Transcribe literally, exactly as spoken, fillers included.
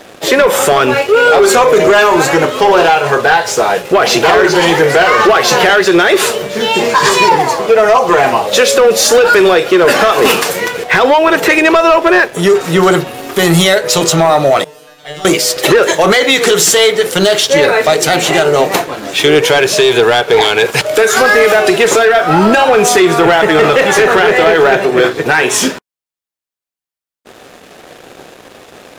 She no fun. I was hoping Grandma was going to pull it out of her backside. Why? She carries it even better. Why? She carries a knife? You don't know Grandma. Just don't slip and, like, you know, cut me. How long would it have taken your mother to open it? You you would have been here till tomorrow morning. At least. Really? Or maybe you could have saved it for next year by the time she got it open. Should have tried to save the wrapping on it. That's one thing about the gifts I wrap. No one saves the wrapping on the piece of crap that I wrap it with. Nice.